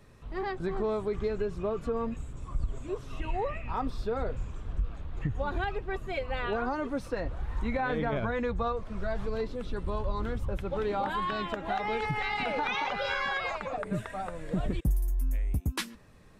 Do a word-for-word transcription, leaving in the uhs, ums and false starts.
Is it cool if we give this vote to him? You sure? I'm sure. one hundred percent now. one hundred percent. You guys you got go. a brand new boat. Congratulations, you're boat owners. That's a pretty wow. awesome thing to accomplish. Thank you. No problem.